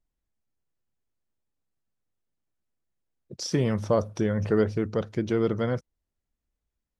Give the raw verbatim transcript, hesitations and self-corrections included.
Sì, infatti, anche perché il parcheggio per Venezia